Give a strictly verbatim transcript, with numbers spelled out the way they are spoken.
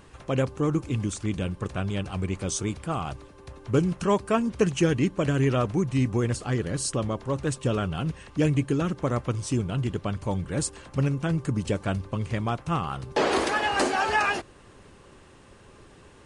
pada produk industri dan pertanian Amerika Serikat. Bentrokan terjadi pada hari Rabu di Buenos Aires selama protes jalanan yang digelar para pensiunan di depan Kongres menentang kebijakan penghematan.